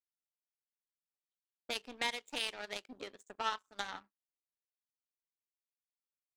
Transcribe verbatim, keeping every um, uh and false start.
They can meditate or they can do the Savasana.